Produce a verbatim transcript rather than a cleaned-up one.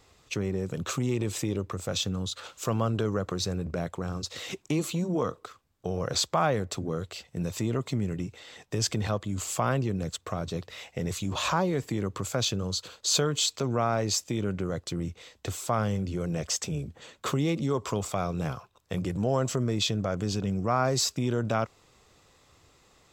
administrative and creative theater professionals from underrepresented backgrounds. If you work or aspire to work in the theater community, this can help you find your next project. And if you hire theater professionals, search the Rise Theater Directory to find your next team. Create your profile now and get more information by visiting rise theater dot org.